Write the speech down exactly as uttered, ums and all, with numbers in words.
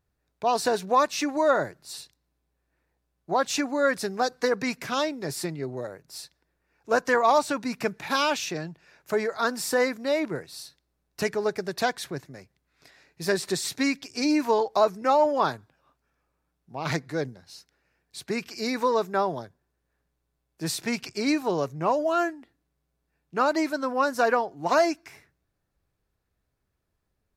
Paul says, watch your words. Watch your words and let there be kindness in your words. Let there also be compassion for your unsaved neighbors. Take a look at the text with me. He says to speak evil of no one. My goodness. Speak evil of no one. To speak evil of no one? Not even the ones I don't like?